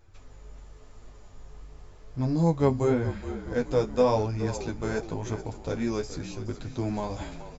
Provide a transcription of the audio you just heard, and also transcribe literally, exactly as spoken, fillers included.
много бы это дал если бы это уже повторилось если бы ты думала